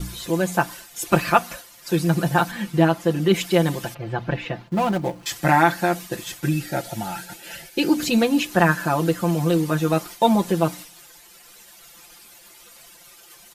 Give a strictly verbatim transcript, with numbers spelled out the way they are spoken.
slovesa sprchat, což znamená dát se do deště nebo také zapršet. No nebo špráchat, tedy šplíchat a máchat. I u příjmení špráchal bychom mohli uvažovat o motivaci